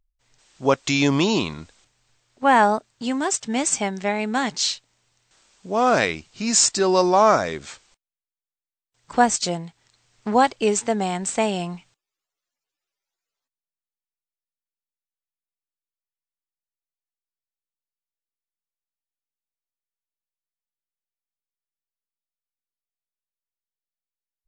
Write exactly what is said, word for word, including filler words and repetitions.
What do you mean? Well, you must miss him very much. Why? He's still alive. Question. What is the man saying?